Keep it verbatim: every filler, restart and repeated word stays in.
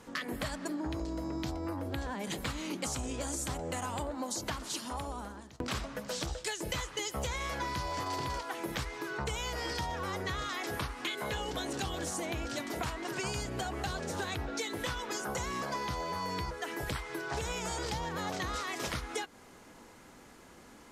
Under the moonlight, you see a sight that almost stops your heart. 'Cause this is daylight, daylight night, and no one's gonna save you from the beast about to strike. You know it's daylight, daylight night. Yep.